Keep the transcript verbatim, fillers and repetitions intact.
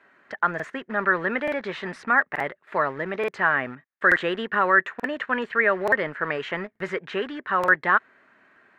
on the Sleep Number limited edition smart bed for a limited time. For J D Power twenty twenty-three award information, visit j d power dot com.